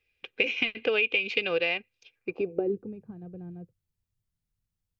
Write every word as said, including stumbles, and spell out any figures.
पे तो वही टेंशन हो रहा है क्योंकि बल्क में खाना बनाना